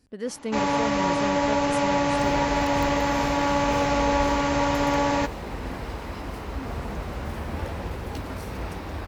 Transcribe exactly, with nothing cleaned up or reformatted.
But this thing before him was